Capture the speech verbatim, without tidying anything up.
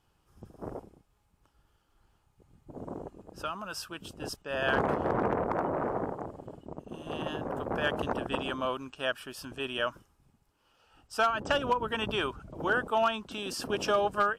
So I'm going to switch this back and go back into video mode and capture some video. So I tell you what we're going to do. We're going to switch over